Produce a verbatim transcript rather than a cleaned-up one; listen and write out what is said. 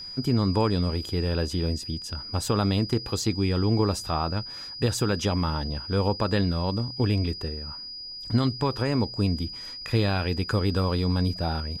Tanti non vogliono richiedere l'asilo in Svizzera, ma solamente proseguire lungo la strada verso la Germania, l'Europa del Nord o l'Inghilterra. Non potremo quindi creare dei corridoi umanitari